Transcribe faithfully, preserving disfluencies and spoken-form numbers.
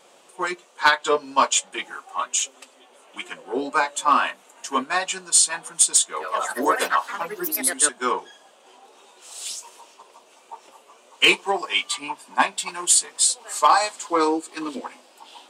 Quake packed a much bigger punch. We can roll back time to imagine the San Francisco of more than a hundred years ago. April eighteenth, nineteen oh six, five twelve in the morning.